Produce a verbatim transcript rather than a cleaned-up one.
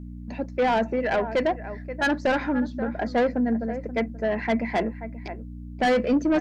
تحط فيها عصير او كده. فانا بصراحه مش ببقى شايفه ان البلاستيكات حاجه حلوه. طيب انتي